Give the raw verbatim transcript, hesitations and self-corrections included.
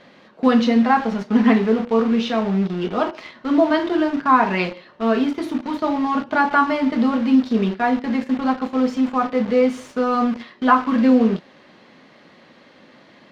concentrată, să spunem, la nivelul părului și a unghiilor, în momentul în care este supusă unor tratamente de ordin chimic, adică, de exemplu, dacă folosim foarte des lacuri de unghi,